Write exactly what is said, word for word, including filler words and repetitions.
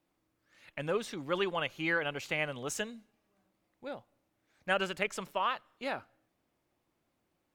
And those who really want to hear and understand and listen will. Now, does it take some thought? Yeah.